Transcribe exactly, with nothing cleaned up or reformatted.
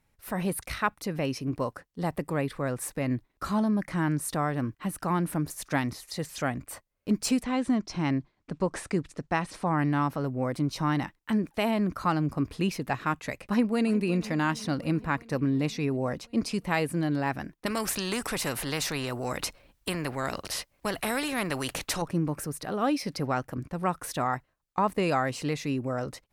For his captivating book, Let the Great World Spin, Colum McCann's stardom has gone from strength to strength. In two thousand ten, the book scooped the Best Foreign Novel Award in China, and then Colum completed the hat-trick by winning the International Impact Dublin Literary Award in two thousand eleven, the most lucrative literary award in the world. Well, earlier in the week, Talking Books was delighted to welcome the rock star of the Irish literary world,